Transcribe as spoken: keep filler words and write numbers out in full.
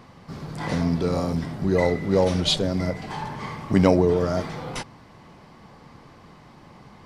and uh, we all we all understand that. We know where we're at.